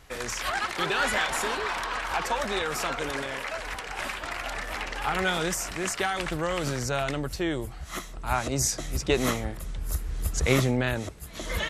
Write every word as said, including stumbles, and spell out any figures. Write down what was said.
He does have, see? I told you there was something in there. I don't know, this this guy with the rose is uh, number two. Ah, he's, he's getting me here. It's Asian men.